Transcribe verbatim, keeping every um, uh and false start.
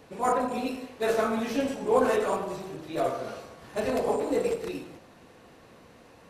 Importantly, there are some musicians who don't like compositions with three hours. And they go, how can they make three?